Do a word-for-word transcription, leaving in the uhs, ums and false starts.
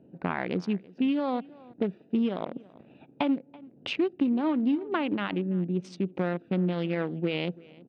guard, as you feel the feels. And truth be known, you might not even be super familiar with